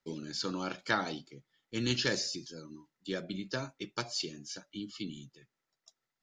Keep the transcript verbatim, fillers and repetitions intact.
Sono arcaiche e necessitano di abilità e pazienza infinite.